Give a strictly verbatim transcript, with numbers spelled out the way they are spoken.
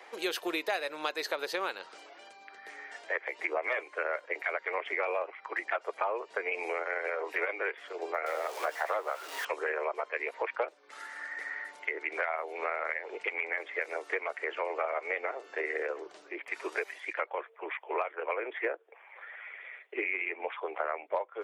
i oscuritat en un mateix cap de setmana. Efectivament, encara que no siga l'oscuritat total, tenim el divendres una, una xerrada sobre la matèria fosca, que vindrà una eminència en el tema, que és Olga Mena, de l'Institut de Física Corpuscular de València, i ens contarà un poc